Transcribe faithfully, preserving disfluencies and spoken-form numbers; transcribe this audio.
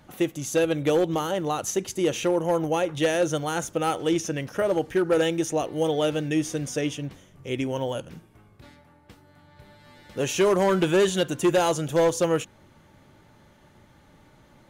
fifty-seven Gold Mine, lot sixty, a Shorthorn White Jazz, and last but not least, an incredible Purebred Angus, lot one eleven, New Sensation, eighty-one eleven. The Shorthorn division at the two thousand twelve Summer